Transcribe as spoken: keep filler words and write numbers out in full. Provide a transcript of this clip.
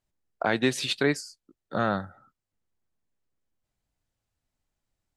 Aí desses três. Ah,